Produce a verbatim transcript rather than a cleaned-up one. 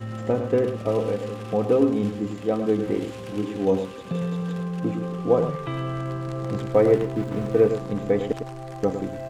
started out as a model in his younger days, which was which what inspired his interest in fashion photography.